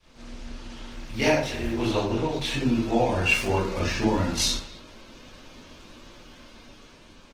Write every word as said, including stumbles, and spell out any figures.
Yet it was a little too large for assurance.